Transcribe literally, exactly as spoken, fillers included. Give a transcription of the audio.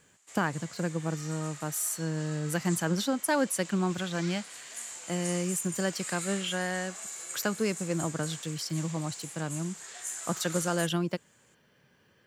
Tak, do którego bardzo Was y, zachęcamy. Zresztą cały cykl, mam wrażenie, y, jest na tyle ciekawy, że kształtuje pewien obraz rzeczywiście nieruchomości premium, od czego zależą i tak